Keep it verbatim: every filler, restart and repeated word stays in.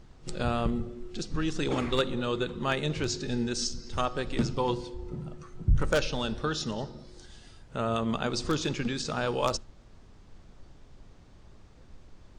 Um, just briefly, I wanted to let you know that my interest in this topic is both professional and personal. Um, I was first introduced to ayahuasca